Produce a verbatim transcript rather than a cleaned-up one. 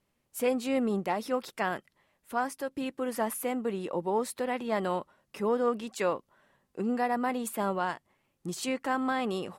先住民代表機関ファーストピープルズアッセンブリーオブオーストラリアの共同議長ウンガラ・マリーさんはにしゅうかんまえに